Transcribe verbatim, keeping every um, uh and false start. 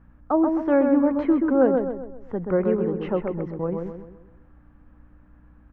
"Oh, sir, you are too good," said Bertie with a choke in his voice.